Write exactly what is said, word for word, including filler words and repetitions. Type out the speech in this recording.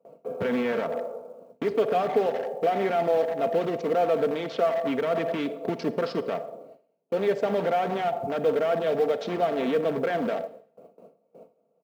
premijera. Isto tako planiramo na području grada Drniša i graditi kuću pršuta. To nije samo gradnja, nadogradnja, obogaćivanje jednog brenda.